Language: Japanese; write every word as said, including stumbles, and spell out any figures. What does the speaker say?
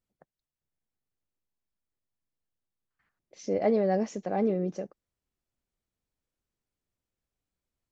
私、アニメ流してたらアニメ見ちゃう。